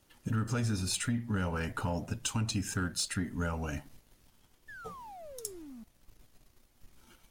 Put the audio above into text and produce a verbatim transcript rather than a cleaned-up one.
It replaces a street railway called the twenty-third Street Railway.